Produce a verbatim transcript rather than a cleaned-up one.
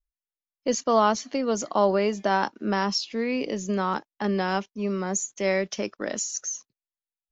His philosophy was always that mastery is not enough, you must dare take risks.